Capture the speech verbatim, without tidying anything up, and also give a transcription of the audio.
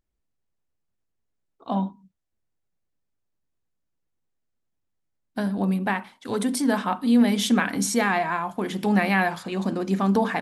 哦，嗯，我明白，就我就记得好，因为是马来西亚呀，或者是东南亚的，有很多地方都还